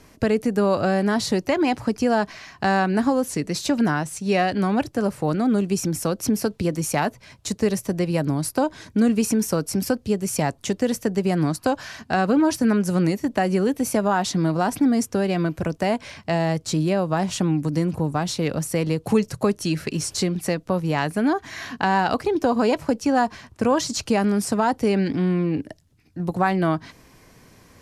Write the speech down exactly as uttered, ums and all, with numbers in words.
перейти до нашої теми, я б хотіла е, наголосити, що в нас є номер телефону нуль вісімсот сімсот п'ятдесят чотириста дев'яносто, нуль вісімсот сімсот п'ятдесят чотириста дев'яносто. Е, ви можете нам дзвонити та ділитися вашими власними історіями про те, е, чи є у вашому будинку, у вашій оселі культ котів і з чим це пов'язано. Е, окрім того, я б хотіла трошечки анонсувати м, буквально